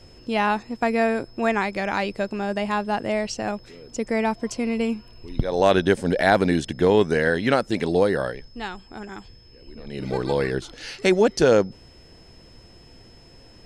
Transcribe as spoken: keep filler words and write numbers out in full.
Yeah, if I go, when I go to I U Kokomo, they have that there, so Good. It's a great opportunity. Well, you got a lot of different avenues to go there. You're not thinking lawyer, are you? No, oh no. Yeah, we don't need more lawyers. Hey, what, uh,